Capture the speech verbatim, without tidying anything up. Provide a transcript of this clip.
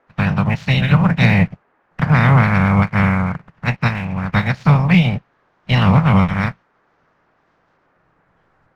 está en domicilio porque ajá, va, va, va, está en un ataque zombie y ahora va